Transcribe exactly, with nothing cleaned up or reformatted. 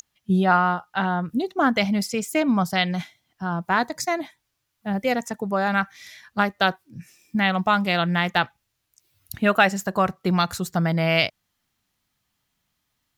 Ja äh, nyt mä oon tehnyt siis semmoisen äh, päätöksen, äh, tiedätkö, kun voi aina laittaa, näillä on pankeilla on näitä, jokaisesta korttimaksusta menee